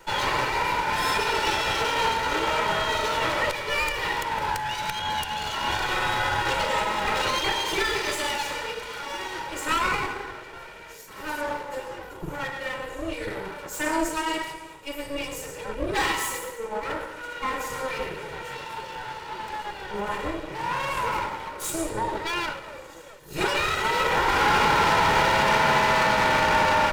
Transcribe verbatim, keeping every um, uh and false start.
Sounds like if it makes a massive floor, that's three. One, two,